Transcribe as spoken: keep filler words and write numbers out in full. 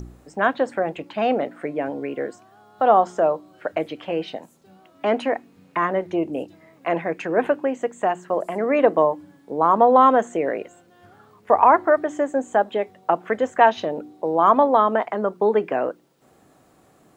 It's not just for entertainment for young readers, but also for education. Enter Anna Dewdney and her terrifically successful and readable Llama Llama series. For our purposes and subject up for discussion, Llama Llama and the Bully Goat